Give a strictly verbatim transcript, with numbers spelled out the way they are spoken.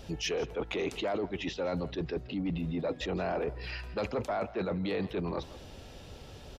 cioè, perché è chiaro che ci saranno tentativi di dilazionare. D'altra parte l'ambiente non ha